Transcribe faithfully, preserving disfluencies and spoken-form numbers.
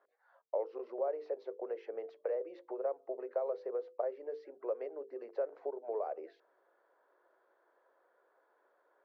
Els usuaris sense coneixements previs podran publicar les seves pàgines simplement utilitzant formularis.